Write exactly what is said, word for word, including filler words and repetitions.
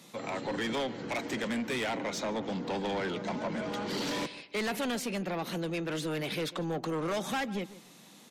Ha corrido prácticamente y ha arrasado con todo el campamento. En la zona siguen trabajando miembros de O N Ges como Cruz Roja.